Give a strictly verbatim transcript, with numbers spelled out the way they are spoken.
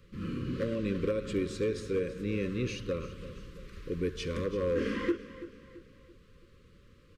On im, braćo i sestre, nije ništa obećavao